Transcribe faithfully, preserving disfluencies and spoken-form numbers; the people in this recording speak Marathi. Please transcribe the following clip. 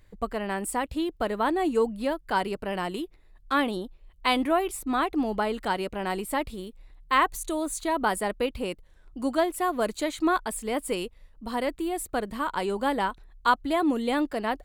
उपकरणांसाठी परवानायोग्य कार्यप्रणाली आणि अँड्रॉइड स्मार्ट मोबाइल कार्यप्रणालीसाठी अॅप स्टोअर्सच्या बाजारपेठेत गुगलचा वरचष्मा असल्याचे भारतीय स्पर्धा आयोगाला आपल्या मूल्यांकनात